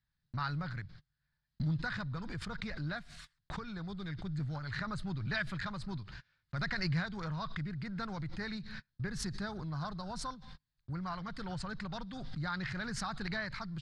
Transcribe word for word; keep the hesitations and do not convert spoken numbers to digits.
مع المغرب. منتخب جنوب افريقيا لف كل مدن الكوت ديفوار، الخمس مدن، لعب في الخمس مدن، فده كان اجهاد وارهاق كبير جدا. وبالتالي بيرسي تاو النهارده وصل، والمعلومات اللي وصلت لي برضه يعني خلال الساعات اللي جايه هيتحدد